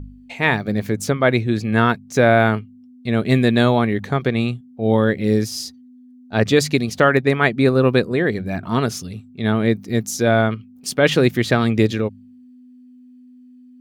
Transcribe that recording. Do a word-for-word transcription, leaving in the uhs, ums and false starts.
have. And if it's somebody who's not, uh, you know, in the know on your company or is uh, just getting started, they might be a little bit leery of that, honestly. You know, it, it's uh, especially if you're selling digital